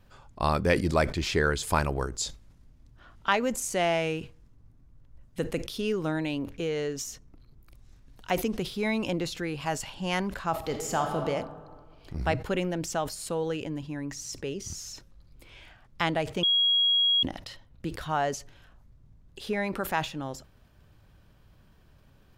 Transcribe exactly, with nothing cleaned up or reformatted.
uh, that you'd like to share as final words? I would say that the key learning is, I think the hearing industry has handcuffed itself a bit mm-hmm. by putting themselves solely in the hearing space. And I think it because hearing professionals